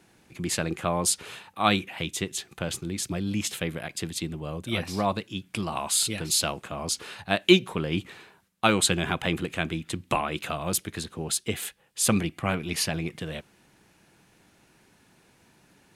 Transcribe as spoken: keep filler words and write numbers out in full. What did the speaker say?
It can be selling cars. I hate it, personally. It's my least favourite activity in the world. Yes. I'd rather eat glass yes. than sell cars. Uh, equally, I also know how painful it can be to buy cars because, of course, if somebody privately selling it to their